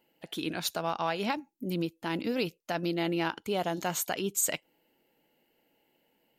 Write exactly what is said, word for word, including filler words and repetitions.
kiinnostava aihe, nimittäin yrittäminen, ja tiedän tästä itse